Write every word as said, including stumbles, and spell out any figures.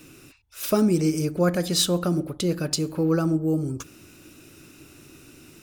Famire ekwata kisooka mu kuteekateeka obulamu bw'omuntu.